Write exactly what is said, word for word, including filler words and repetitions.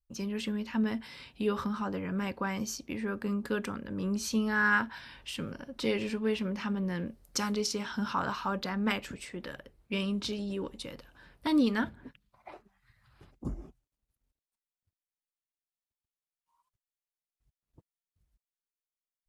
就是因为他们也有很好的人脉关系，比如说跟各种的明星啊什么的，这也就是为什么他们能将这些很好的豪宅卖出去的原因之一，我觉得。那你呢？